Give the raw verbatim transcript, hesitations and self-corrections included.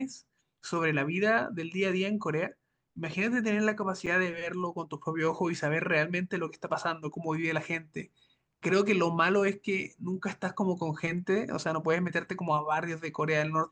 sobre la vida del día a día en Corea. Imagínate tener la capacidad de verlo con tus propios ojos y saber realmente lo que está pasando, cómo vive la gente. Creo que lo malo es que nunca estás como con gente, o sea, no puedes meterte como a barrios de Corea del Norte